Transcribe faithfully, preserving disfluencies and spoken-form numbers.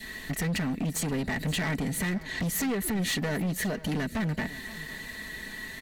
增长预计为 百分之二点三， 比四月份时的预测低了半个百分点。